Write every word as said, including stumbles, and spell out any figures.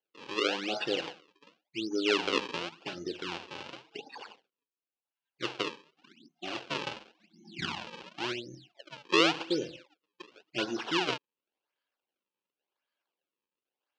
material in the way that can get enough. Okay. Okay. As you see,